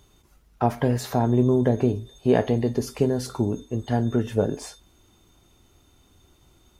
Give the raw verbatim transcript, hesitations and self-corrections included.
After his family moved again, he attended the Skinner School in Tunbridge Wells.